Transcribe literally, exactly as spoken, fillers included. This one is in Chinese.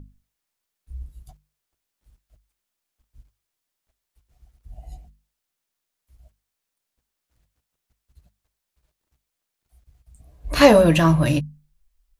他也会有这样回应。